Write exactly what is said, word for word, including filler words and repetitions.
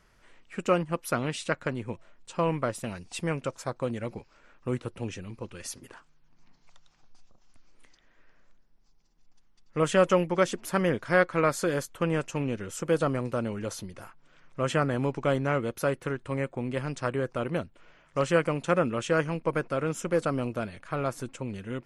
휴전 협상을 시작한 이후 처음 발생한 치명적 사건이라고 로이터 통신은 보도했습니다. 러시아 정부가 십삼 일 카야 칼라스 에스토니아 총리를 수배자 명단에 올렸습니다. 러시아 내무부가 이날 웹사이트를 통해 공개한 자료에 따르면 러시아 경찰은 러시아 형법에 따른 수배자 명단에 칼라스 총리를